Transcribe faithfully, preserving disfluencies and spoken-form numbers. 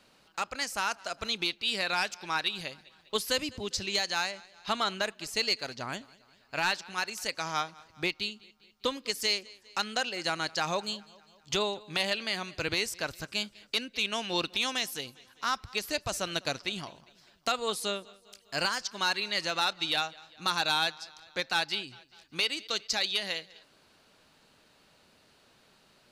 अपने साथ अपनी बेटी है, राजकुमारी है, उससे भी पूछ लिया जाए हम अंदर किसे लेकर जाएं। राजकुमारी से कहा, बेटी तुम किसे अंदर ले जाना चाहोगी जो महल में हम प्रवेश कर सकें? इन तीनों मूर्तियों में से आप किसे पसंद करती हो? तब उस राजकुमारी ने जवाब दिया, महाराज पिताजी, मेरी तो इच्छा यह है